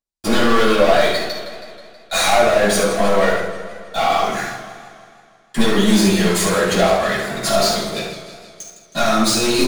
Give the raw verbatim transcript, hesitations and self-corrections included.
never really like highlighted to the point where um, they were using him for a job or anything specifically. Um, so you